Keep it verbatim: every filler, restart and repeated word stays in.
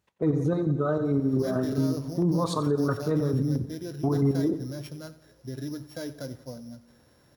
ازاي بقى يعني Federal يكون Home وصل Office للمكانة located دي here و in Inside International de Riverside, California.